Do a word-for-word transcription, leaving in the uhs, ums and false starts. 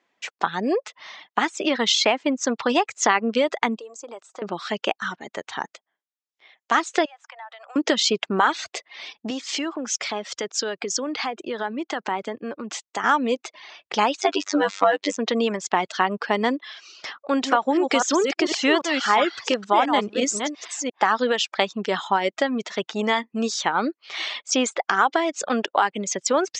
Spannend, was ihre Chefin zum Projekt sagen wird, an dem sie letzte Woche gearbeitet hat. Was da jetzt genau den Unterschied macht, wie Führungskräfte zur Gesundheit ihrer Mitarbeitenden und damit gleichzeitig zum Erfolg des Unternehmens beitragen können und warum gesund geführt halb gewonnen ist, darüber sprechen wir heute mit Regina Nicham. Sie ist Arbeits- und Organisationspsychologin